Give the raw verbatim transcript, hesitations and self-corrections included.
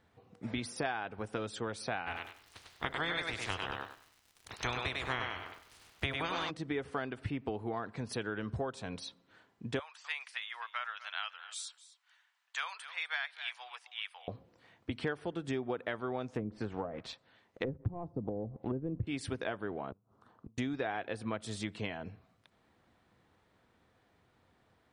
Be sad with those who are sad. Agree with each other. Don't be proud. Be willing to be a friend of people who aren't considered important. Don't think that you are better than others. Don't pay back evil with evil. Be careful to do what everyone thinks is right. If possible, live in peace with everyone. Do that as much as you can.